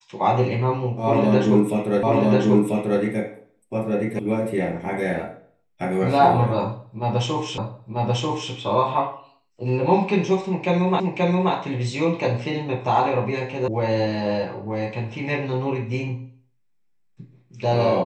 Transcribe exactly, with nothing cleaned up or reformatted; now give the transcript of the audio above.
وعادل امام اه وكل ده برضو شغل. الفترة دي كل ده برضو شغل. الفترة دي كانت الفترة دي كانت دلوقتي يعني حاجة حاجة وحشة لا، أوي ما يعني. ب... ما بشوفش ما بشوفش بصراحة. اللي ممكن شفته من كام يوم من كام يوم على التلفزيون كان فيلم بتاع علي ربيع كده و... وكان فيه ميرنا نور الدين. ده اه